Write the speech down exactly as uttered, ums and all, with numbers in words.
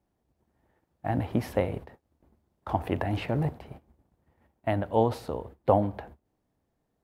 And he said, confidentiality, and also don't